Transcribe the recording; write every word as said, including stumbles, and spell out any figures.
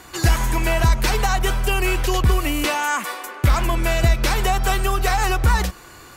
ਲੱਕ ਮੇਰਾ ਕਹਿੰਦਾ ਜਿੱਤਣੀ ਤੂੰ ਦੁਨੀਆ, ਕੰਮ ਮੇਰੇ ਕਹਿੰਦੇ ਤੈਨੂੰ ਜੇਲ੍ਹ ਭੇਜ।